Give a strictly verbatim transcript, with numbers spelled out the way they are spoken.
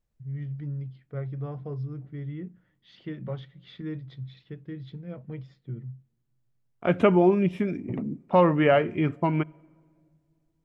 yüz binlik belki daha fazlalık veriyi şirket, başka kişiler için, şirketler için de yapmak istiyorum. E tabii onun için Power B I, Information